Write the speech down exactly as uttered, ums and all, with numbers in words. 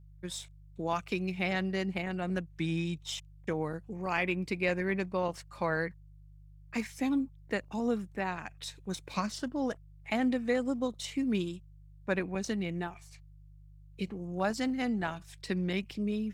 walking hand in hand on the beach or riding together in a golf cart. I found that all of that was possible and available to me, but it wasn't enough. It wasn't enough to make me